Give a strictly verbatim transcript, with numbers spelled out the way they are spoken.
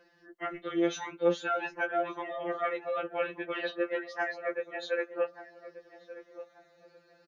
Antonio Santos se ha destacado como organizador político y especialista en estrategias electorales.